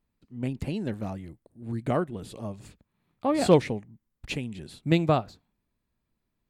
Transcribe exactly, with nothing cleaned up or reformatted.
maintain their value regardless of oh, yeah. social changes. Ming Boss.